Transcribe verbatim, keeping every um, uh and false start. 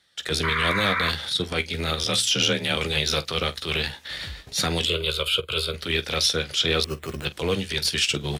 zmienione, ale z uwagi na zastrzeżenia organizatora, który samodzielnie zawsze prezentuje trasę przejazdu Tour de Pologne, więcej szczegółów